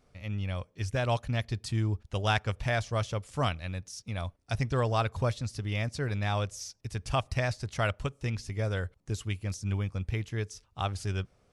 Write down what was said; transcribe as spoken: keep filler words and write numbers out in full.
And, you know, is that all connected to the lack of pass rush up front? And it's, you know, I think there are a lot of questions to be answered. And now it's it's a tough task to try to put things together this week against the New England Patriots. Obviously, the